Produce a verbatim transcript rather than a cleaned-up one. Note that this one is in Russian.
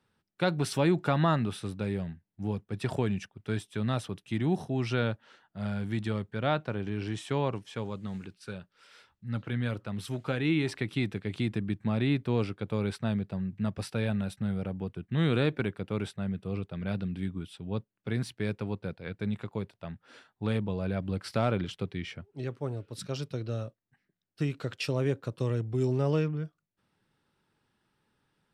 как бы свою команду создаем, вот, потихонечку. То есть у нас вот Кирюха уже э, видеооператор, режиссер, все в одном лице. Например, там звукари есть какие-то, какие-то битмари тоже, которые с нами там на постоянной основе работают. Ну и рэперы, которые с нами тоже там рядом двигаются. Вот, в принципе, это вот это. Это не какой-то там лейбл а-ля Black Star или что-то еще. Я понял. Подскажи тогда, ты как человек, который был на лейбле,